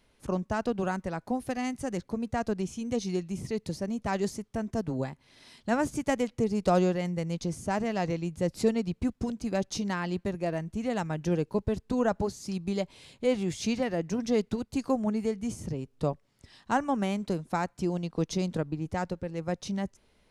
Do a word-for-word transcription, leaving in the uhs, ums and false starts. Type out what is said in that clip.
affrontato durante la conferenza del Comitato dei Sindaci del Distretto Sanitario settantadue. La vastità del territorio rende necessaria la realizzazione di più punti vaccinali per garantire la maggiore copertura possibile e riuscire a raggiungere tutti i comuni del distretto. Al momento, infatti, unico centro abilitato per le vaccinazioni